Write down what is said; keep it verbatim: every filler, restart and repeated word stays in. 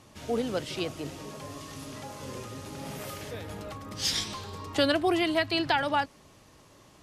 पुढील वर्षी येतील। चंद्रपूर जिल्ह्यातील ताडोबा